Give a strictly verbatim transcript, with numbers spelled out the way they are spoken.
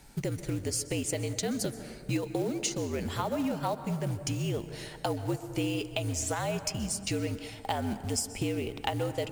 them through the space. And in terms of your own children, how are you helping them deal uh, with their anxieties during um, this period? I know that